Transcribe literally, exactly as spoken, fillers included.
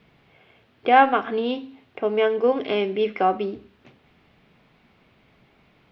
Dal Makhani Tom Yam Goong and Beef Galbi